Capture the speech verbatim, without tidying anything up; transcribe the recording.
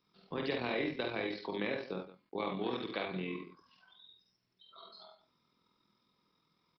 Onde a raiz da raiz começa, o amor do carneiro.